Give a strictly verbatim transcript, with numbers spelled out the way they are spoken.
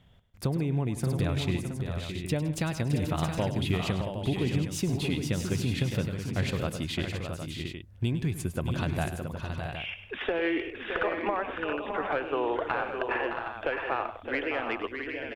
总理莫里森表示，将加强立法保护学生不会因性取向和性身份而受到歧视。您对此怎么看待？ So Scott Morrison's proposal um, has so far really only looked